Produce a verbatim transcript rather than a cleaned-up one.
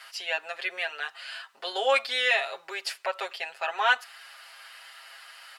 и одновременно блоги, быть в потоке информации.